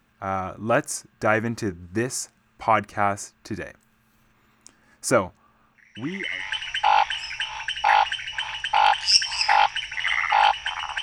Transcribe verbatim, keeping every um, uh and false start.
uh, let's dive into this podcast today. So, we are...